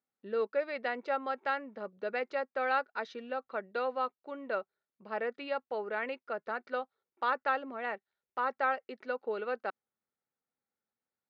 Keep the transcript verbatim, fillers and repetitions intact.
लोकवेदांच्या मतान धबधब्याच्या तळाक आशिल्लो खड्डो वा कुंड भारतीय पौराणीक कथांतलो पाताल म्हळ्यार पाताळ इतलो खोल वता.